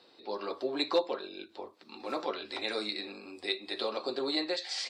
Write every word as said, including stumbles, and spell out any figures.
por lo público, por el, por, bueno, por el dinero de, de todos los contribuyentes,